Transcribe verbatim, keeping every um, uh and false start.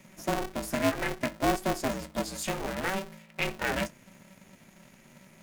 fueron posteriormente puestos a disposición online en través